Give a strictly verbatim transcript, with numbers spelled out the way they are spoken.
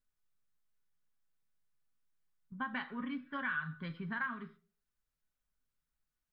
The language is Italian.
Vabbè, un ristorante, ci sarà un ristorante?